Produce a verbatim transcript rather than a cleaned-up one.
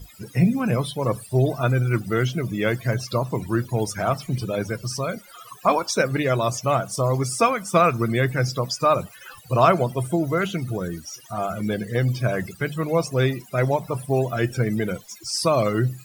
Does anyone else want a full unedited version of the OK Stop of RuPaul's House from today's episode? I watched that video last night, so I was so excited when the OK Stop started. But I want the full version, please. Uh, and then M tagged Benjamin Wesley, they want the full eighteen minutes. So,